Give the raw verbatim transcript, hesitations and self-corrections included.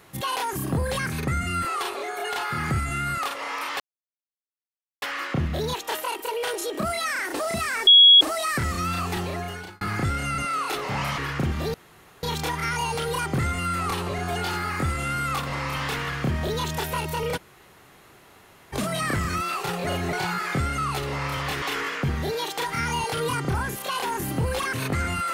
I niech to sercem nudzi, buja, buja, buja. I niech to alleluja, i niech to sercem nudzi, buja, i niech to alleluja, Polskę rozbuja.